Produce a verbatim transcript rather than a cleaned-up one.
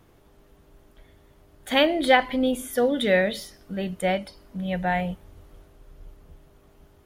Ten Japanese soldiers lay dead nearby.